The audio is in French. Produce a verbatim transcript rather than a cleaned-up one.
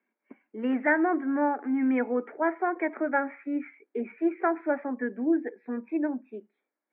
Les amendements numéros trois cent quatre-vingt-six et six cent soixante-douze sont identiques.